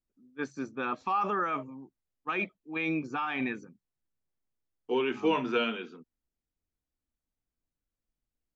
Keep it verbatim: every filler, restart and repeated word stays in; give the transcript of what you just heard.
this is the father of right-wing Zionism. Or Reform um, Zionism.